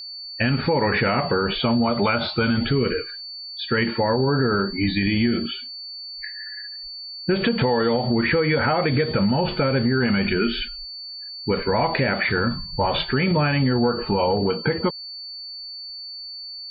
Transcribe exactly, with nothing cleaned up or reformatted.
and Photoshop are somewhat less than intuitive, straightforward, or easy to use. This tutorial will show you how to get the most out of your images with raw capture while streamlining your workflow with Pictoline.